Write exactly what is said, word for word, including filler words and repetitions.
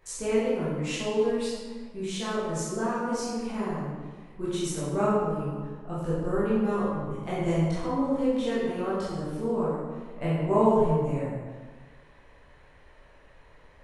Standing on your shoulders, you shout as loud as you can, which is the rumbling of the burning mountain, and then tumble him gently onto the floor and roll him there.